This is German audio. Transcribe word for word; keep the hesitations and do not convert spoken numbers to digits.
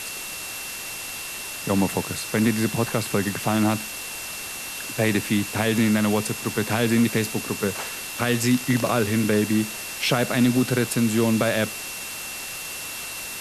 Yo, Motherfuckers, wenn dir diese Podcast-Folge gefallen hat, pay the fee, teile sie in deiner WhatsApp-Gruppe, teile sie in die Facebook-Gruppe, teile sie überall hin, Baby. Schreib eine gute Rezension bei App.